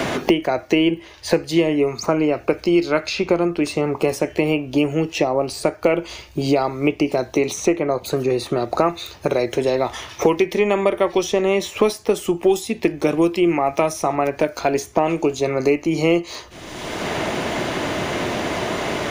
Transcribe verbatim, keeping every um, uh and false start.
भुट्टे का तेल, सब्जियां एवं फल या प्रतिरक्षीकरण, तो इसे हम कह सकते हैं गेहूं, चावल, शक्कर या मिट्टी का तेल। सेकंड ऑप्शन जो है इसमें आपका राइट हो जाएगा। तैंतालीस नंबर का क्वेश्चन है, स्वस्थ सुपोषित गर्भवती माता सामान्यतः खालिस्तान को जन्म देती है।